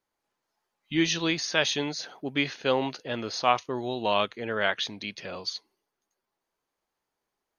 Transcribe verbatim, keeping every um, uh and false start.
Usually sessions will be filmed and the software will log interaction details.